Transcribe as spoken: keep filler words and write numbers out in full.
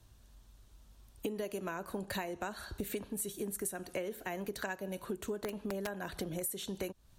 In der Gemarkung Kailbach befinden sich insgesamt elf eingetragene Kulturdenkmäler nach dem hessischen Denkmalplan